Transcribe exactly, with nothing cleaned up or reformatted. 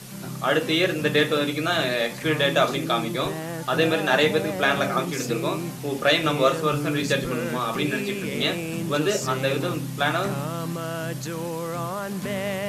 அடுத்த இயர் இந்த டேட் வரைக்கும் தான் எக்ஸ்பைரி டேட் அப்படின்னு காமிக்கும். அதே மாதிரி நிறைய பேருக்கு பிளான்ல காமிச்சிட்டு இருந்திருக்கும். இப்போ பிரைம் நம்ம வருஷம் வருஷம் ரீசார்ஜ் பண்ணுமா அப்படின்னு நினைச்சிட்டு இருக்கீங்க. வந்து அந்த இது பிளானை